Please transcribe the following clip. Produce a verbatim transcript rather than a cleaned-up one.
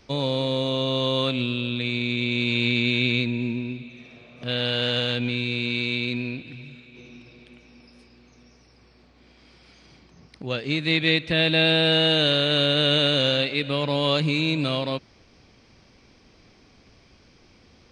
آمين. وإذ ابتلى إبراهيم ربه